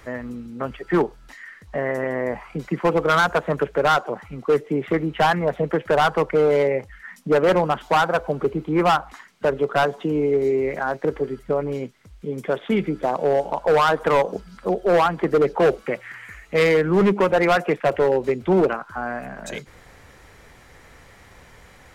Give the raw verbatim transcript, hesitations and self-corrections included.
eh, non c'è più. Eh, il tifoso Granata ha sempre sperato, in questi sedici anni ha sempre sperato che, di avere una squadra competitiva per giocarci altre posizioni in classifica o, o, altro, o, o anche delle coppe. E l'unico ad arrivarci è stato Ventura. Eh, sì.